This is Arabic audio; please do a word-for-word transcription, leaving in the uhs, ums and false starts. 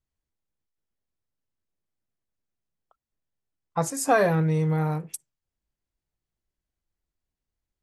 حاسسها يعني ما